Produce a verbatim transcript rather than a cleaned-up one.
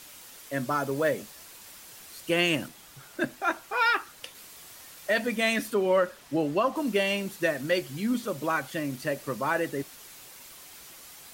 And by the way, scam. Epic Games Store will welcome games that make use of blockchain tech provided they